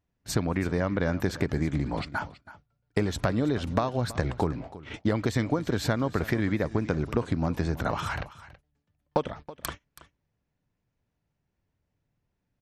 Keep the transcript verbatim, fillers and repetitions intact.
se morir de hambre antes que pedir limosna. El español es vago hasta el colmo, y aunque se encuentre sano, prefiere vivir a cuenta del prójimo antes de trabajar. Otra.